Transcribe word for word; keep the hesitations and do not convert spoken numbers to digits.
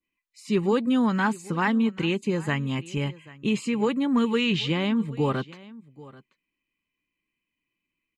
Сегодня у нас с вами третье занятие, и сегодня мы выезжаем в город.